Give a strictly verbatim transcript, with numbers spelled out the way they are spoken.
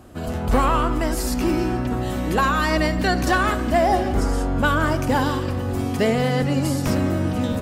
Promise keep light in the darkness, my God, there is